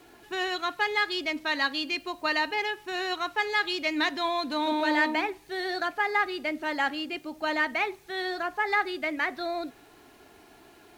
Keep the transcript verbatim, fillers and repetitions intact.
Fera fallariden, fallaride, pourquoi la belle fera fallariden, ma dondon? Pourquoi la belle fera fallariden, fallaride, pourquoi la belle fera fallariden, ma dondon?